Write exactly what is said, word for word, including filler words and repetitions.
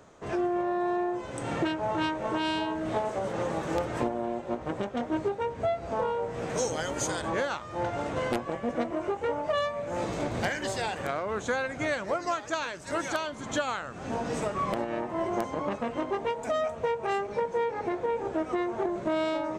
Oh, I overshot it. Yeah. I undershot it. I overshot it again. One more time. Third time's the charm.